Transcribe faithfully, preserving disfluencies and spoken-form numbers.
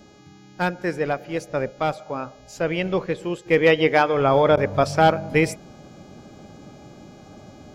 Antes de la fiesta de Pascua, sabiendo Jesús que había llegado la hora de pasar de este